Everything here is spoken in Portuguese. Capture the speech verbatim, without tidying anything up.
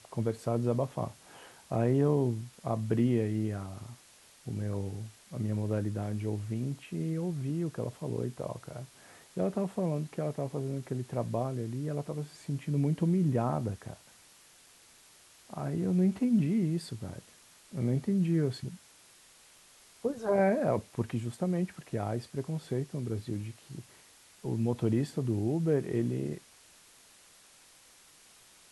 conversar, desabafar. Aí eu abri aí a, o meu, a minha modalidade ouvinte e ouvi o que ela falou e tal, cara. E ela tava falando que ela tava fazendo aquele trabalho ali e ela tava se sentindo muito humilhada, cara. Aí eu não entendi isso, velho. Eu não entendi, assim. Pois é, é, porque justamente porque há esse preconceito no Brasil de que o motorista do Uber, ele